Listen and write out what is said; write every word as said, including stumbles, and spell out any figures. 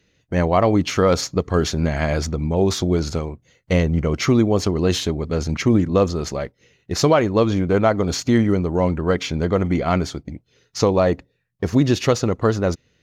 man, why don't we trust the person that has the most wisdom and, you know, truly wants a relationship with us and truly loves us? Like, if somebody loves you, they're not going to steer you in the wrong direction. They're going to be honest with you. So like, if we just trust in a person that's